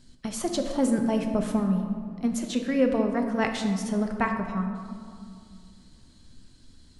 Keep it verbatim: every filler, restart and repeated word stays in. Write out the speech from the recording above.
I've such a pleasant life before me, and such agreeable recollections to look back upon.